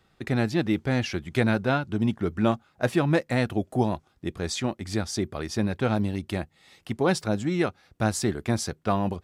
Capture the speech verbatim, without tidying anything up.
Le Canadien des pêches du Canada, Dominique Leblanc, affirmait être au courant des pressions exercées par les sénateurs américains, qui pourraient se traduire, passé le quinze septembre,